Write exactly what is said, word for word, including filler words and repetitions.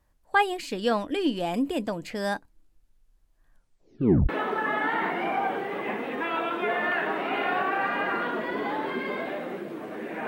欢迎使用绿源电动车。